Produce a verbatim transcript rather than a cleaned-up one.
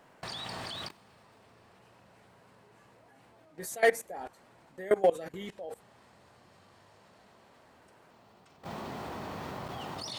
Besides that, there was a heap of